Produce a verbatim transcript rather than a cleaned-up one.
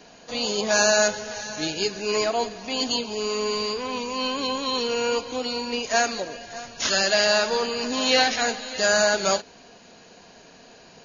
فيها بإذن ربهم من كل أمر سلام هي حتى مطلع